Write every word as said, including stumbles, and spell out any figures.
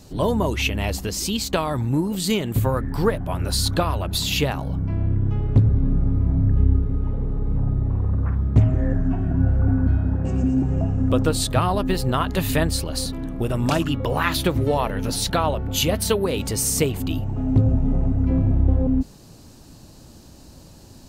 Low motion as the Sea Star moves in for a grip on the scallop's shell. But the scallop is not defenseless. With a mighty blast of water, the scallop jets away to safety.